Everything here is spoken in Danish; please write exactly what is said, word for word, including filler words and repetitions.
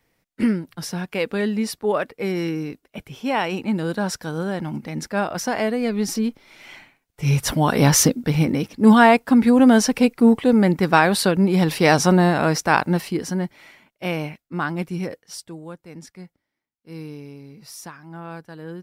Og så har Gabriel lige spurgt, øh, at det her er egentlig noget, der er skrevet af nogle danskere. Og så er det, jeg vil sige, det tror jeg simpelthen ikke. Nu har jeg ikke computer med, så kan jeg ikke google, men det var jo sådan i halvfjerdserne og i starten af firserne, at mange af de her store danske øh, sangere, der lavede